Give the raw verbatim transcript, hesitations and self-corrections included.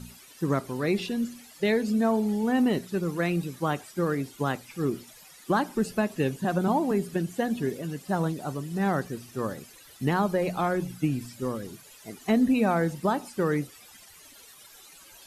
To reparations, there's no limit to the range of Black stories, Black truths. Black perspectives haven't always been centered in the telling of America's story. Now they are the story. And N P R's Black Stories